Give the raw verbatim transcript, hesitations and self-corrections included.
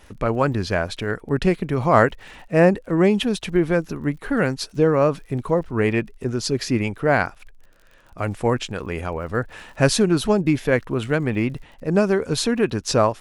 by one disaster were taken to heart, and arrangements to prevent the recurrence thereof incorporated in the succeeding craft. Unfortunately, however, as soon as one defect was remedied, another asserted itself,